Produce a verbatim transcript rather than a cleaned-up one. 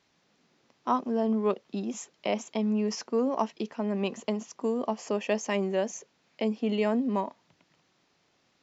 Auckland Road East S M U School of Economics and School of Social Sciences and Hillion Mall